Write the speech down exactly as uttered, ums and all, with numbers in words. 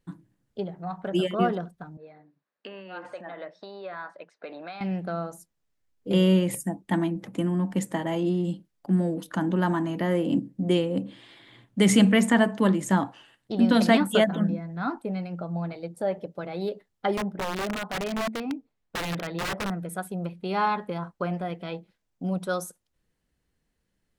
Y los nuevos diarios. protocolos también, nuevas Exacto. tecnologías, experimentos. Exactamente, tiene uno que estar ahí como buscando la manera de, de, de siempre estar actualizado. Y lo Entonces, hay ingenioso días donde... también, ¿no? Tienen en común el hecho de que por ahí hay un problema aparente, pero en realidad cuando empezás a investigar te das cuenta de que hay muchos